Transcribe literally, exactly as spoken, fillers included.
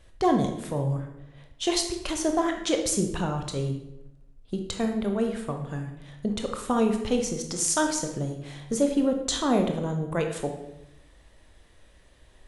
done it for? Just because of that gypsy party?" He turned away from her and took five paces decisively, as if he were tired of an ungrateful